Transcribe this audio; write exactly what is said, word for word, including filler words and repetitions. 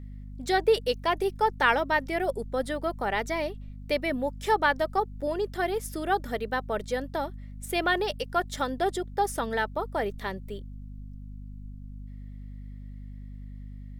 ଯଦି ଏକାଧିକ ତାଳବାଦ୍ୟର ଉପଯୋଗ କରାଯାଏ, ତେବେ ମୁଖ୍ୟବାଦକ ପୁଣି ଥରେ ସୁର ଧରିବା ପର୍ଯ୍ୟନ୍ତ ସେମାନେ ଏକ ଛନ୍ଦଯୁକ୍ତ ସଂଳାପ କରିଥାନ୍ତି ।